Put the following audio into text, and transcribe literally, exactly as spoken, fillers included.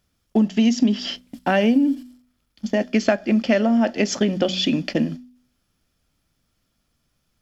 und wies mich ein. Er hat gesagt, im Keller hat es Rinderschinken.